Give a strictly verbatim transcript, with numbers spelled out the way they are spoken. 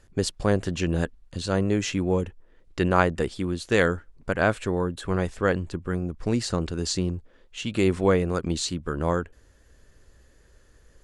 Miss Plantagenet, as I knew she would, denied that he was there, but afterwards, when I threatened to bring the police onto the scene, she gave way and let me see Bernard.